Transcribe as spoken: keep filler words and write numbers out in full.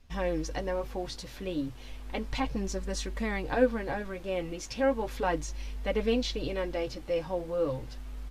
homes and they were forced to flee. And patterns of this recurring over and over again, these terrible floods that eventually inundated their whole world.